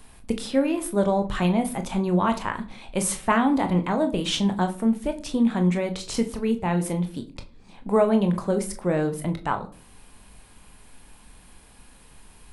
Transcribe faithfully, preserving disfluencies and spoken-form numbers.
The curious little Pinus attenuata is found at an elevation of from fifteen hundred to three thousand feet, growing in close groves and belts.